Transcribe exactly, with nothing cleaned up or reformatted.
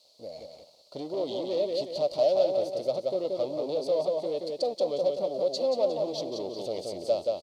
네. 그리고 이외에 기타 다양한 게스트가 학교를 방문해서 학교의 특장점을 살펴보고 체험하는 형식으로 구성했습니다.